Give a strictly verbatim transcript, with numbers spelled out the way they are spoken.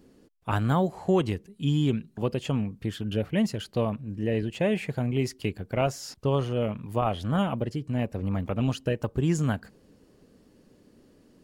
Она уходит. И вот о чем пишет Джефф Ленси, что для изучающих английский как раз тоже важно обратить на это внимание, потому что это признак